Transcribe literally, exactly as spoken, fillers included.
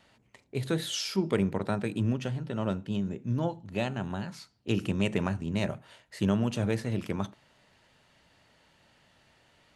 Esto es súper importante y mucha gente no lo entiende. No gana más el que mete más dinero, sino muchas veces el que más